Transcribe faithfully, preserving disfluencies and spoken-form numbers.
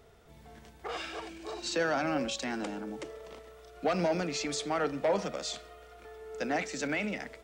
Sarah, I don't understand that animal. One moment, he seems smarter than both of us. The next, he's a maniac.